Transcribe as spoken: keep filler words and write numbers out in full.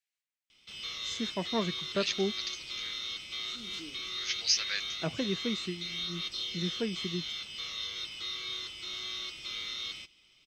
Si, franchement, j'écoute pas trop. Je pense que ça va être... Après, des fois, il fait... Des fois, il fait des...